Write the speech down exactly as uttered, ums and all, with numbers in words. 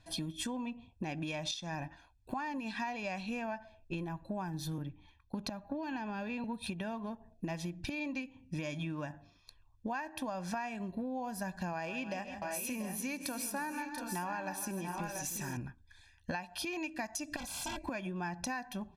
kiuchumi na biashara, kwani hali ya hewa inakuwa nzuri. Kutakuwa na mawingu kidogo na vipindi vya jua. Watu wavae nguo za kawaida, si nzito sana na wala si nyepesi sana. Lakini katika siku ya Jumatatu